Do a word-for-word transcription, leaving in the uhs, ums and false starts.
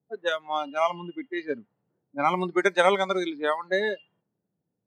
జనాల ముందు పెట్టేశారు. జనాల ముందు పెట్టారు. జనాలకు అందరూ తెలుసు. ఏమంటే